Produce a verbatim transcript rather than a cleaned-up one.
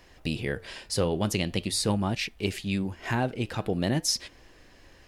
be here. So once again, thank you so much. If you have a couple minutes,